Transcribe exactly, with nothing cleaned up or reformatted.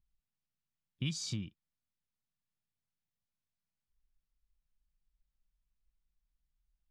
医師、